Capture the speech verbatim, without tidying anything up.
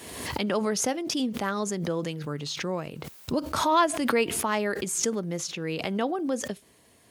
and over seventeen thousand buildings were destroyed. What caused the Great Fire is still a mystery, and no one was